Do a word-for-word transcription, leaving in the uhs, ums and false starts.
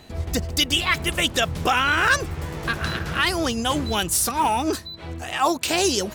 D- to deactivate the bomb? I-, I only know one song. Okay,